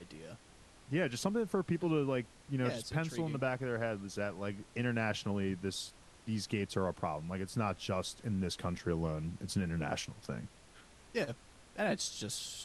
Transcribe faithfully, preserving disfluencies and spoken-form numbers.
idea. Yeah, just something for people to, like, you know, yeah, just pencil intriguing. in the back of their head is that, like, internationally, this these gates are a problem. Like, it's not just in this country alone. It's an international thing. Yeah, and it's just